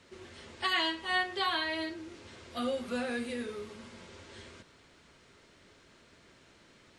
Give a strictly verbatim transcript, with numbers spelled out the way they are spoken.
and dying over you.